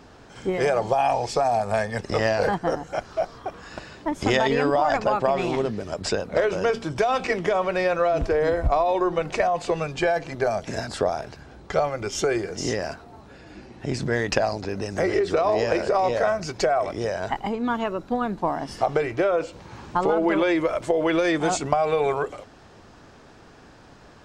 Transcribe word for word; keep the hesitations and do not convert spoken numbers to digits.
Yeah. He had a vinyl sign hanging yeah. up there. Yeah, you're right. I probably in. would have been upset about There's that. Mister Duncan coming in right there. Alderman, Councilman Jackie Duncan. That's right. Coming to see us. Yeah. He's very talented individual. He is all, yeah, he's all yeah. kinds of talent. Yeah. He might have a poem for us. I bet he does. I before we the, leave, before we leave, this uh, is my little